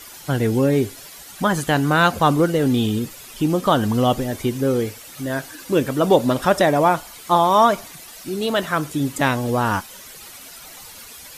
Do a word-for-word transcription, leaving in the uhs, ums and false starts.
มาเลยเว้ยมหัศจรรย์มากความรวดเร็วนี้ที่เมื่อก่อนมึงรอเป็นอาทิตย์เลยนะเหมือนกับระบบมันเข้าใจแล้วว่าอ๋อนี่มันทำจริงจังว่ะ